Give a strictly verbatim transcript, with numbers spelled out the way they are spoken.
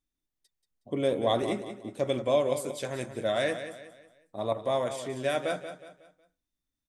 كل وعلى ايه، وكابل باور، وصلة شحن الدراعات، على أربعة وعشرين لعبة.